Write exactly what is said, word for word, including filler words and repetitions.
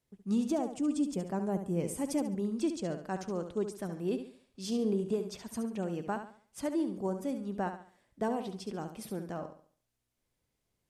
니자 주지제 강가데 사차 민지제 가초 토지장리 인리된 차창저예바 산인 권전이바 나와진치라 기순도